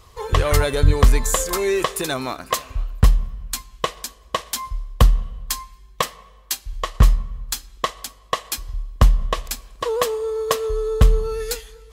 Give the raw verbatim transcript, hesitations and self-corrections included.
Yo, reggae music sweet, you know, man.